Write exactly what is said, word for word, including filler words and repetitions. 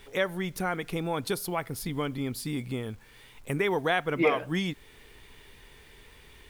every time it came on just so I can see Run D M C again. And they were rapping about yeah. Reed.